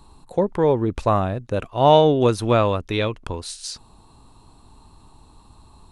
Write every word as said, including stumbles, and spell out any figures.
Corporal replied that all was well at the outposts.